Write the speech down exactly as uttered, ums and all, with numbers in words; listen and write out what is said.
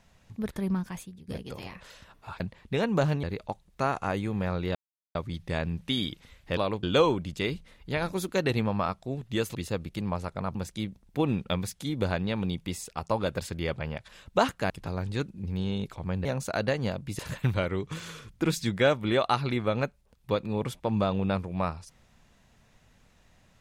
berterima kasih juga. Betul. Gitu ya. Dengan bahan dari Okta Ayu Melia Widanti. Lalu hello D J, yang aku suka dari mama aku, dia selalu bisa bikin masakan apa meskipun eh, meski bahannya menipis atau gak tersedia banyak. Bahkan kita lanjut, ini komen yang seadanya bisa kan baru. Terus juga beliau ahli banget buat ngurus pembangunan rumah.